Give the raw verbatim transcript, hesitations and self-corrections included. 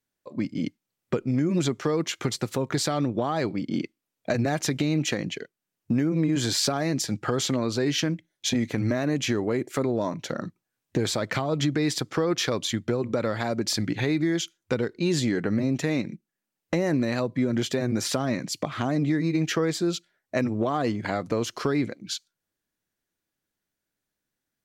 what we eat. But Noom's approach puts the focus on why we eat, and that's a game changer. Noom uses science and personalization so you can manage your weight for the long term. Their psychology-based approach helps you build better habits and behaviors that are easier to maintain. And they help you understand the science behind your eating choices and why you have those cravings.